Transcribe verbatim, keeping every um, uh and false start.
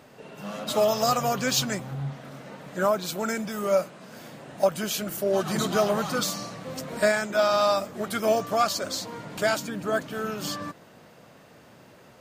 So a lot of auditioning. You know, I just went into uh, audition for Dino De Laurentiis and uh, went through the whole process. Casting directors,